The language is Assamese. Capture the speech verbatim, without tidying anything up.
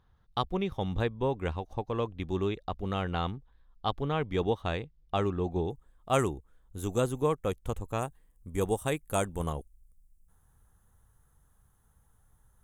আপুনি সম্ভাৱ্য গ্ৰাহকসকলক দিবলৈ আপোনাৰ নাম, আপোনাৰ ব্যৱসায় আৰু লোগো, আৰু যোগাযোগৰ তথ্য থকা ব্যৱসায়িক কাৰ্ড বনাওক।